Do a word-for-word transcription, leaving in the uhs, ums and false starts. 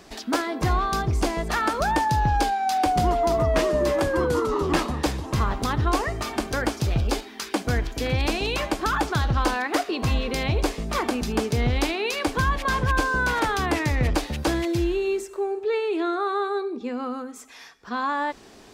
My dog says, "Ah, Podmodhar, birthday, birthday, Podmodhar, happy B-Day, happy B-Day, Podmodhar, feliz cumpleaños, Pod."